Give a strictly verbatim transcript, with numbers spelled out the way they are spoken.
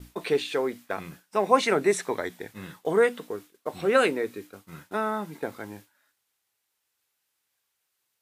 決勝行った、うん、その星野ディスコがいて「うん、あれ?」とか言って「早いね」って言ったら「うん、ああ」みたいな感じで